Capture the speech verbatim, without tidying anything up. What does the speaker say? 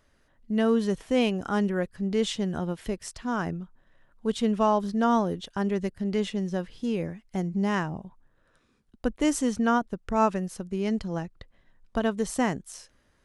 knows a thing under a condition of a fixed time, which involves knowledge under the conditions of here and now. But this is not the province of the intellect, but of the sense.